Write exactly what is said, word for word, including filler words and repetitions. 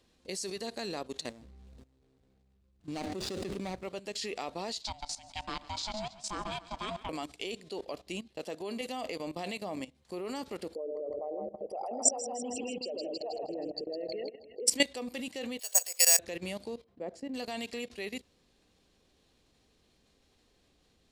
इस सुविधा का लाभ उठाया। नागपुर क्षेत्र के महाप्रबंधक श्री आभास क्रमांक एक, दो और तीन तथा गोंडेगांव एवं भानेगांव में कोरोना प्रोटोकॉल का पालन तथा अन्य सावधानी के लिए जागरूकता अभियान चलाया गया। इसमें कंपनी कर्मी तथा ठेकेदार कर्मियों को वैक्सीन लगाने के लिए प्रेरित